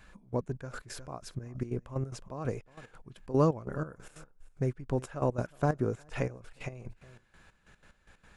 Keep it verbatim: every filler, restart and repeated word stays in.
what the dusky spots may be upon this body, which below on earth make people tell that fabulous tale of Cain.